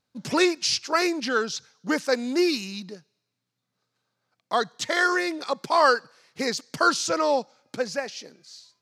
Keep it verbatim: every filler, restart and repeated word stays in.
complete strangers with a need are tearing apart his personal possessions.